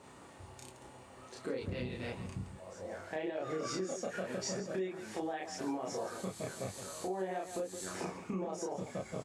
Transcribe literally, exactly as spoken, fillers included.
It's a great day today. I know, it's just, it's just a big flex of muscle. Four and a half foot muscle.